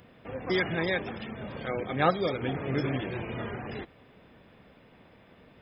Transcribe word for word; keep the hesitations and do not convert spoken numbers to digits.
တရားခံရဲ့အများစုကလည်းမိန်းကလေးသမီးတွေ